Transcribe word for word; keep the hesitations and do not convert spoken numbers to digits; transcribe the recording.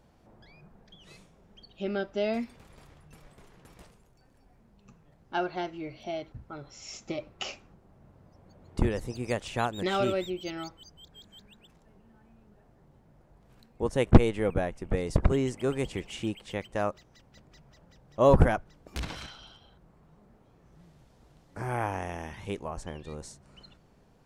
Him up there, I would have your head on a stick. Dude, I think you got shot in the cheek. Now what do I do, General? We'll take Pedro back to base. Please, go get your cheek checked out. Oh, crap. Ah, I hate Los Angeles.